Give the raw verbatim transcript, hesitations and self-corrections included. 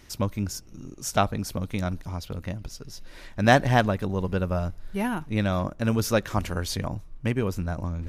smoking, stopping smoking on hospital campuses. And that had like a little bit of a, yeah, you know, and it was like controversial. Maybe it wasn't that long ago.